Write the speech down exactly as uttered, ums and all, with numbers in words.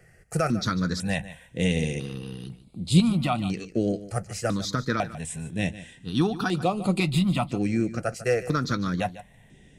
九段ちゃんがですね、えー、神社にを仕立てられたですね、妖怪願掛け神社という形で九段ちゃんがやって